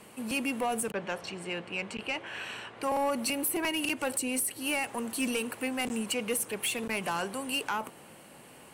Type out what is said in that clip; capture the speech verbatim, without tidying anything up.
ये भी बहुत ज़बरदस्त चीज़ें होती हैं, ठीक है। तो जिनसे मैंने ये परचेज़ की है उनकी लिंक भी मैं नीचे डिस्क्रिप्शन में डाल दूँगी, आप